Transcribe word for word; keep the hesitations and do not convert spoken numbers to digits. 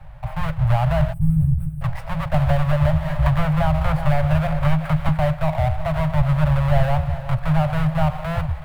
ज़्यादा सिक्सटी के कंपेरिजन में, क्योंकि इसमें आपको स्नैपड्रैगन एट फिफ्टी फाइव का ऑक्टा कोर प्रोसेसर मिल जाएगा। उसके साथ में इसमें आपको